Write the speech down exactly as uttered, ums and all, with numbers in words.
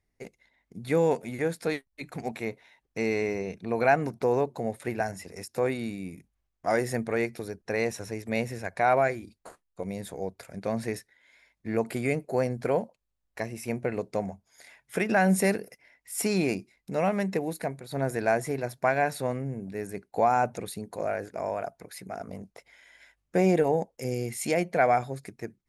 eh, yo, yo estoy como que eh, logrando todo como freelancer. Estoy a veces en proyectos de tres a seis meses, acaba y c- comienzo otro. Entonces, lo que yo encuentro, casi siempre lo tomo. Freelancer, sí, normalmente buscan personas del Asia y las pagas son desde cuatro o cinco dólares la hora aproximadamente. Pero eh, sí hay trabajos que te